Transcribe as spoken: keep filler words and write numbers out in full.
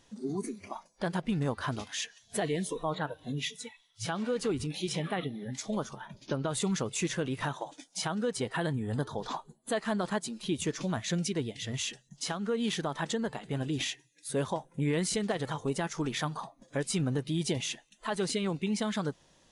屋子里了。但他并没有看到的是，在连锁爆炸的同一时间，强哥就已经提前带着女人冲了出来。等到凶手驱车离开后，强哥解开了女人的头套，在看到他警惕却充满生机的眼神时，强哥意识到他真的改变了历史。随后，女人先带着他回家处理伤口，而进门的第一件事，他就先用冰箱上的